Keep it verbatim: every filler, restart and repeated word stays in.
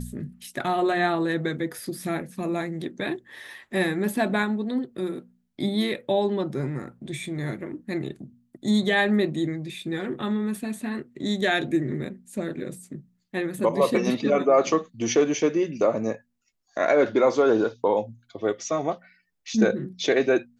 İşte ağlaya ağlaya bebek susar falan gibi. Ee, mesela ben bunun e, iyi olmadığını düşünüyorum. Hani iyi gelmediğini düşünüyorum. Ama mesela sen iyi geldiğini mi söylüyorsun? Hani mesela Valla düşe düşe benimkiler mi? daha çok düşe düşe değil de hani, ya evet biraz öyleydi babam kafa yapısı ama Hı işte hı. şeyde